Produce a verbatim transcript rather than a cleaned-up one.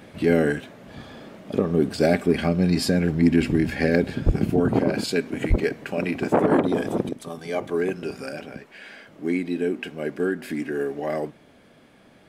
yard. I don't know exactly how many centimeters we've had. The forecast said we could get twenty to thirty. I think it's on the upper end of that. I weighed it out to my bird feeder a while